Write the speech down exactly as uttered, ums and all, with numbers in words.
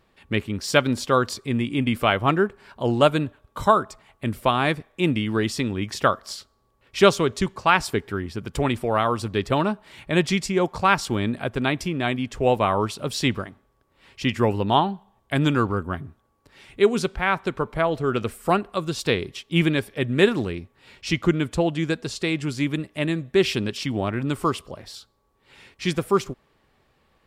making seven starts in the Indy five hundred, eleven kart, and five Indy Racing League starts. She also had two class victories at the twenty-four Hours of Daytona and a G T O class win at the nineteen ninety twelve Hours of Sebring. She drove Le Mans and the Nürburgring. It was a path that propelled her to the front of the stage, even if, admittedly, she couldn't have told you that the stage was even an ambition that she wanted in the first place. She's the first